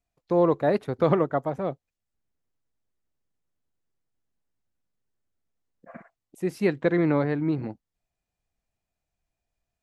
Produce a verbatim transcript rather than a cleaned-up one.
todo lo que ha hecho, todo lo que ha pasado. Sí, sí, el término es el mismo.